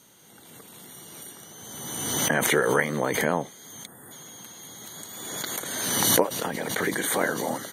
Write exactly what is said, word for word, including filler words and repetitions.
after it rained like hell. But I got a pretty good fire going.